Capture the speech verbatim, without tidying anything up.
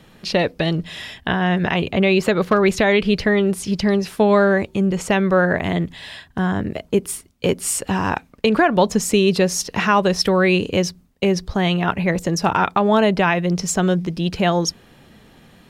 And um, I, I know you said before we started, he turns he turns four in December, and um, it's it's uh, incredible to see just how the story is is playing out, Harrison. So I, I want to dive into some of the details.